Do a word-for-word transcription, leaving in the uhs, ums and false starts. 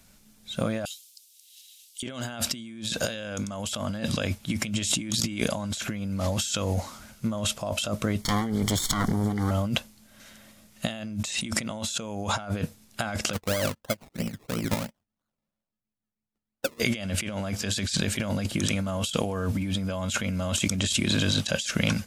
So yeah, you don't have to use a mouse on it. Like, you can just use the on-screen mouse. So mouse pops up right there and you just start moving around. And you can also have it act like a touchscreen. So you don't, again, if you don't like this, if you don't like using a mouse or using the on-screen mouse, you can just use it as a touchscreen.